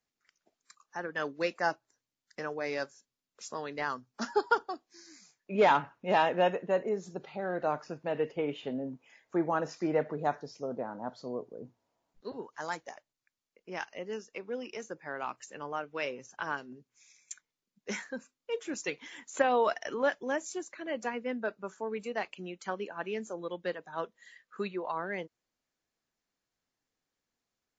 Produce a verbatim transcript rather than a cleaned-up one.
I don't know, wake up in a way of slowing down. Yeah, yeah, that that is the paradox of meditation. And if we want to speed up, we have to slow down. Absolutely. Ooh, I like that. Yeah, it is. It really is a paradox in a lot of ways. Um, interesting. So let, let's just kind of dive in. But before we do that, can you tell the audience a little bit about who you are and